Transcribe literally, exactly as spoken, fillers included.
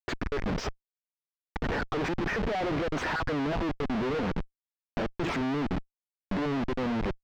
experience. But if you put that against having never been born, at least for me, being born